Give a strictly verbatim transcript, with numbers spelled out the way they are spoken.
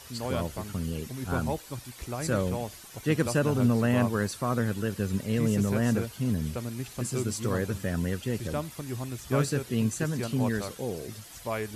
twelve to twenty-eight. Um, so, Jacob settled in the land where his father had lived as an alien, the land of Canaan. This is the story of the family of Jacob. Joseph, being seventeen years old,